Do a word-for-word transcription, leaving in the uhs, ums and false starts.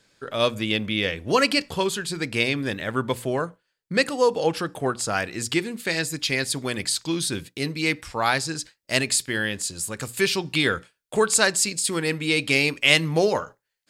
of the N B A. Want to get closer to the game than ever before? Michelob Ultra Courtside is giving fans the chance to win exclusive N B A prizes and experiences like official gear, courtside seats to an N B A game, and more.